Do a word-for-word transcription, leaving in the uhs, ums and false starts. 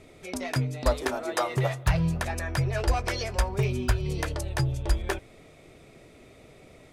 But in the bank, I can't